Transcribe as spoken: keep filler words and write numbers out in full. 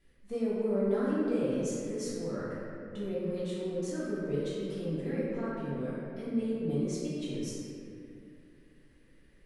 There were nine days of this work, during which Lord Silverbridge became very popular and made many speeches.